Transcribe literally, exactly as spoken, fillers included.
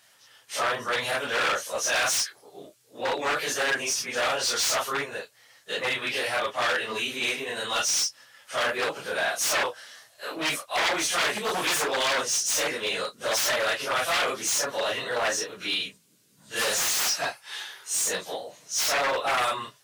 try and bring heaven to earth. Let's ask, what work is there that needs to be done? Is there suffering that, that maybe we could have a part in alleviating? And then let's try to be open to that. So we've always tried, people who visit will always say to me, they'll say, like, you know, I thought it would be simple. I didn't realize it would be this simple. So, um,